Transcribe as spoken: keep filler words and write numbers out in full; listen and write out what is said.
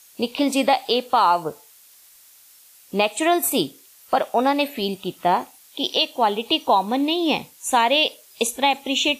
निखिल जी दा ये भाव नैचुरल सी, पर उन्होंने फील किया कि ये क्वालिटी कॉमन नहीं है, सारे इस तरह एप्रीशिएट